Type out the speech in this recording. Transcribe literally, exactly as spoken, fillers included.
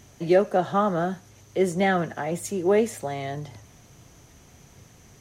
Yokohama is now an icy wasteland.